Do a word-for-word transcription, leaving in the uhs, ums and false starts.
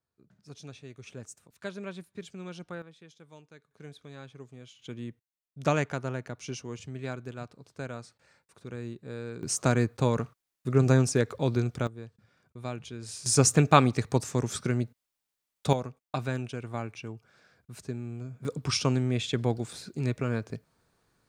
zaczyna się jego śledztwo. W każdym razie w pierwszym numerze pojawia się jeszcze wątek, o którym wspomniałaś również, czyli daleka, daleka przyszłość, miliardy lat od teraz, w której y, stary Thor, wyglądający jak Odyn prawie, walczy z zastępami tych potworów, z którymi Thor, Avenger walczył w tym opuszczonym mieście bogów z innej planety.